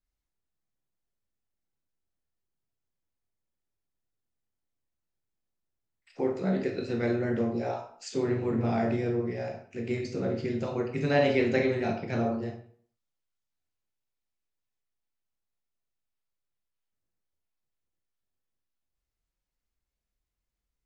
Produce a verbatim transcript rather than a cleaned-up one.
Fortnite के तरफ से वैलोरेंट हो गया, स्टोरी मोड में आरडीआर हो गया, मतलब गेम्स तो मैं भी खेलता हूँ बट इतना नहीं खेलता कि मेरी आंखें खराब हो जाए।